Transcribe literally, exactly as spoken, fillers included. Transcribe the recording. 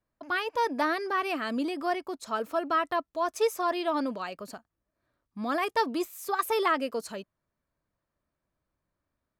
तपाईँ त दानबारे हामीले गरेको छलफलबाट पछि सरिरहनु भएको छ। मलाई त विश्वासै लागेको छैन।